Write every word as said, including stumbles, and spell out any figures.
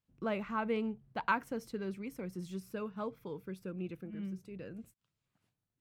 like having the access to those resources is just so helpful for so many different groups mm. of students.